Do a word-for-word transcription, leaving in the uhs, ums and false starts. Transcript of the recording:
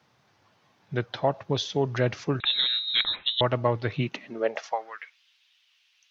The thought was so dreadful, he forgot about the heat and went forward.